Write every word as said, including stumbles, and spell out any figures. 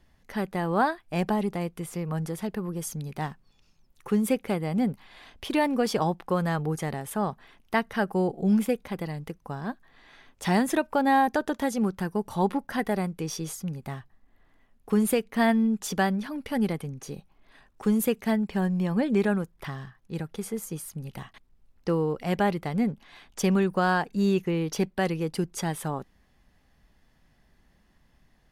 카다와 에바르다의 뜻을 먼저 살펴보겠습니다. 군색하다는 필요한 것이 없거나 모자라서 딱하고 옹색하다라는 뜻과 자연스럽거나 떳떳하지 못하고 거북하다라는 뜻이 있습니다. 군색한 집안 형편이라든지 군색한 변명을 늘어놓다 이렇게 쓸 수 있습니다. 또 에바르다는 재물과 이익을 재빠르게 쫓아서